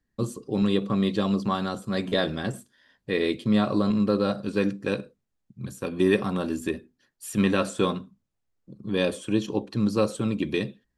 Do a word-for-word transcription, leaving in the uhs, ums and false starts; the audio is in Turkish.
onu yapamayacağımız manasına gelmez. E, kimya alanında da özellikle mesela veri analizi, simülasyon veya süreç optimizasyonu gibi